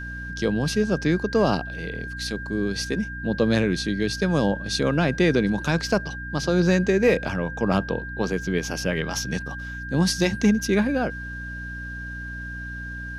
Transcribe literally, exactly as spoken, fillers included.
気を申し出たということは、えー、復職してね求められる就業してもしようない程度にも回復したと、まあ、そういう前提であのこの後ご説明差し上げますねと。でもし前提に違いがある